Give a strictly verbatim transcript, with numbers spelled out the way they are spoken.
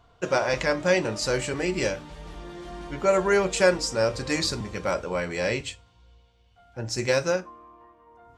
about our campaign on social media. We've got a real chance now to do something about the way we age, and together